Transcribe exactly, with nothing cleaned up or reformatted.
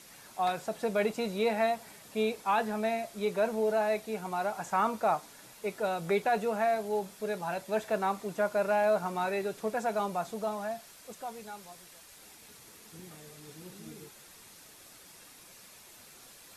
और सबसे बड़ी चीज़ ये है कि आज हमें ये गर्व हो रहा है कि हमारा असम का एक बेटा जो है वो पूरे भारतवर्ष का नाम ऊंचा कर रहा है और हमारे जो छोटा सा गांव बासु गांव है उसका भी नाम बहुत ऊंचा है।